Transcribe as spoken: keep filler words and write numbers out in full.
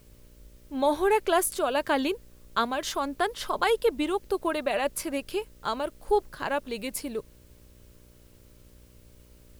মহড়া ক্লাস চলাকালীন আমার সন্তান সবাইকে বিরক্ত করে বেড়াচ্ছে দেখে আমার খুব খারাপ লেগেছিল।